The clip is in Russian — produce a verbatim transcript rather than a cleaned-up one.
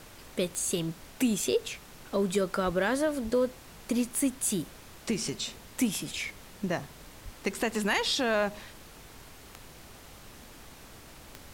пять-семь тысяч, а у дилкообразов до тридцати. Тысяч. Тысяч. Да. Ты, кстати, знаешь...